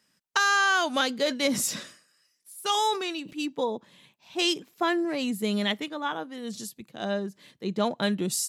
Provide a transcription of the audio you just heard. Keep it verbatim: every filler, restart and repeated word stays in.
Oh my goodness. So many people hate fundraising. And I think a lot of it is just because they don't understand